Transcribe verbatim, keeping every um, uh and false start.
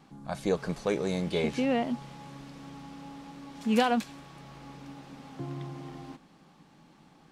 I feel completely engaged. You do it. You got him.